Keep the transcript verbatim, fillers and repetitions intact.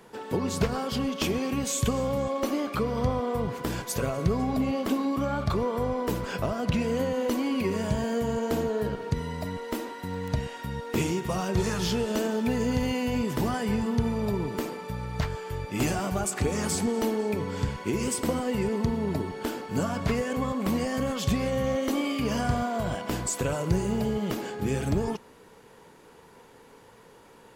Пусть даже через сто веков в страну не дураков, а гениев и поверженный в бою, я воскресну и спою на первом дне рождения страны верну.